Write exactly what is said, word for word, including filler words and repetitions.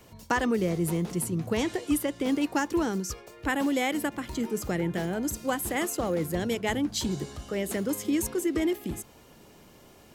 Para mulheres entre cinquenta e setenta e quatro anos. Para mulheres a partir dos quarenta anos, o acesso ao exame é garantido, conhecendo os riscos e benefícios.